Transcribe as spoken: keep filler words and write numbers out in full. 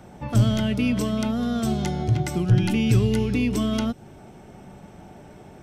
ആടിവാ തുള്ളിയോടിവാ